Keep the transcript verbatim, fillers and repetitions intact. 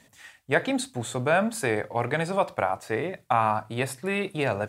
Jakým způsobem si organizovat práci a jestli je lepší